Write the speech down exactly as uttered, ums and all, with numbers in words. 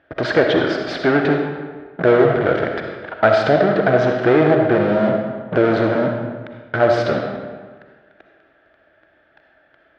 The sketches, spirited, though imperfect, I studied as if they had been those of Houston.